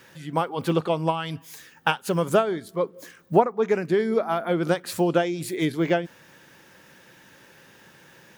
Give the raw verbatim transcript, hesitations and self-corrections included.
You might want to look online at some of those. But what we're going to do uh, over the next four days is we're going